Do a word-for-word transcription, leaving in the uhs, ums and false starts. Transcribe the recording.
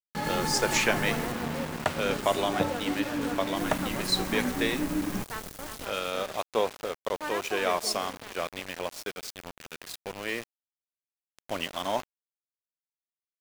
se všemi parlamentními, parlamentními subjekty. A to proto, že já sám žádnými hlasy ve sněmovně nedisponuji. Oni ano.